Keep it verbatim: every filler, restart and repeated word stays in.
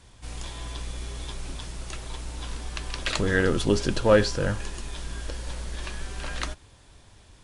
It's weird, it was listed twice there.